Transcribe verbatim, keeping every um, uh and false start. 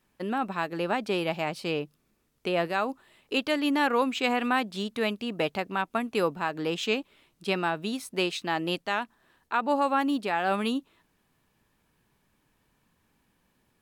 માં ભાગ લેવા જઈ રહ્યા છે. તે અગાઉ ઇટલીના રોમ શહેરમાં જી ટ્વેન્ટી બેઠકમાં પણ તેઓ ભાગ લેશે, જેમાં વીસ દેશના નેતા આબોહવાની જાળવણી